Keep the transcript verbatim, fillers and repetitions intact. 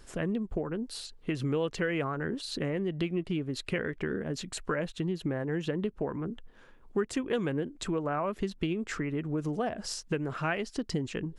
worth and importance, his military honors, and the dignity of his character, as expressed in his manners and deportment, were too eminent to allow of his being treated with less than the highest attention